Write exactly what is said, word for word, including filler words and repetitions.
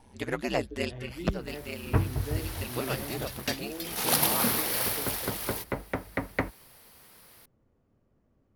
Yo creo que el del tejido del, del, del, del pueblo entero, porque aquí...